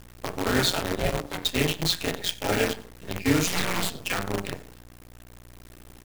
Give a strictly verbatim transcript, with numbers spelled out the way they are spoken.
where words and related quotations get exploited in a huge amounts of jungle game.